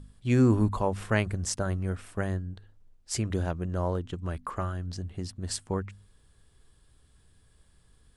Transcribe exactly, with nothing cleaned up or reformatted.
You who call Frankenstein your friend seem to have a knowledge of my crimes and his misfortunes.